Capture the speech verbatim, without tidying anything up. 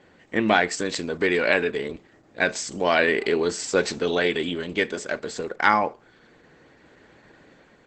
and by extension, the video editing. That's why it was such a delay to even get this episode out.